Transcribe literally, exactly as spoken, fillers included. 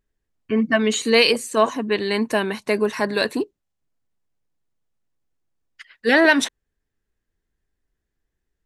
انت مش لاقي الصاحب اللي انت محتاجه لحد دلوقتي؟ لا لا لا، مش